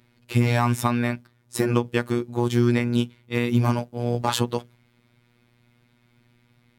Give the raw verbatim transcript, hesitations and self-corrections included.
慶安さんねん、せんろっぴゃくごじゅうねんに、えー、今の場所と